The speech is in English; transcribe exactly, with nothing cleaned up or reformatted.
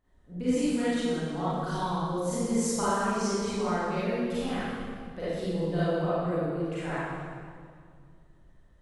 Busy Frenchman Montcalm will send his spies into our very camp, but he will know what road we travel.